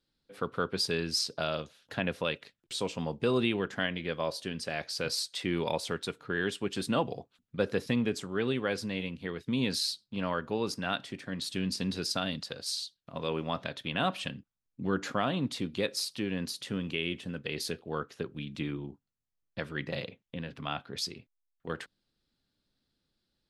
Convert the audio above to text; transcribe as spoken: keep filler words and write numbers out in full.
For purposes of kind of like social mobility, we're trying to give all students access to all sorts of careers, which is noble. But the thing that's really resonating here with me is, you know, our goal is not to turn students into scientists, although we want that to be an option. We're trying to get students to engage in the basic work that we do every day in a democracy. We're